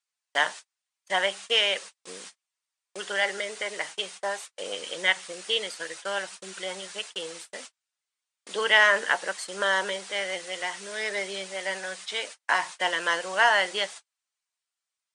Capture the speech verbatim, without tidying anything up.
¿tá? Sabes que culturalmente en las fiestas eh, en Argentina y sobre todo los cumpleaños de quince duran aproximadamente desde las nueve, diez de la noche hasta la madrugada del día